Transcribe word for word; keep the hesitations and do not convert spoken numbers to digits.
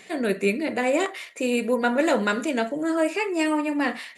Nổi tiếng ở đây á, thì bún mắm với lẩu mắm thì nó cũng hơi khác nhau, nhưng mà